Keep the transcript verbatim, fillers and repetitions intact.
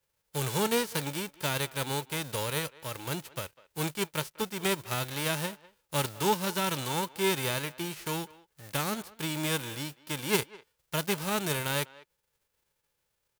उन्होंने संगीत कार्यक्रमों के दौरे और मंच पर उनकी प्रस्तुति में भाग लिया है और दो हज़ार नौ के reality show dance premiere league के लिए प्रतिभा निर्णायक